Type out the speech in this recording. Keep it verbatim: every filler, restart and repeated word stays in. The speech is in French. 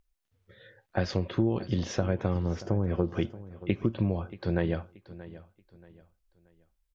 À son tour, il s'arrêta un instant et reprit: — Écoute-moi, Tonaïa.